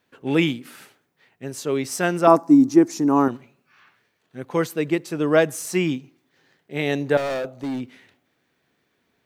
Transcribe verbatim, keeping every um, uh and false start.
leave. And so he sends out the Egyptian army. And of course they get to the Red Sea, and uh, the